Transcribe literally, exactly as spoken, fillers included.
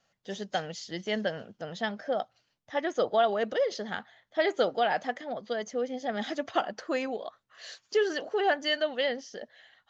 就是等时间等等上课，他就走过来，我也不认识他，他就走过来，他看我坐在秋千上面，他就跑来推我，就是互相之间都不认识。